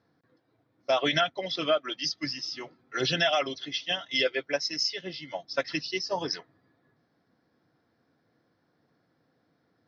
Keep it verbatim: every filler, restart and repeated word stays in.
Par une inconcevable disposition, le général autrichien y avait placé six régiments, sacrifiés sans raison.